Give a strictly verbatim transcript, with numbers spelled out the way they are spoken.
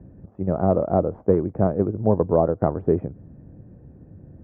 you know, out of out of state. We kind of, it was more of a broader conversation.